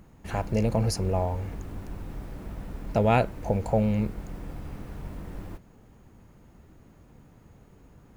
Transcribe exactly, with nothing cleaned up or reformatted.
ครับในเรื่องกองทุนสำรองแต่ว่าผมคง